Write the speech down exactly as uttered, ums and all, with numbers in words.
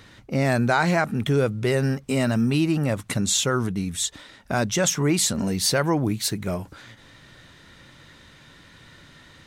And I happen to have been in a meeting of conservatives uh, just recently, several weeks ago.